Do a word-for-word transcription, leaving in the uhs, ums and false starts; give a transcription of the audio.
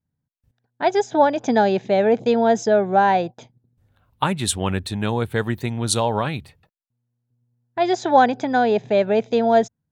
I just wanted to know if everything was all right. I just wanted to know if everything was all right. I just wanted to know if everything was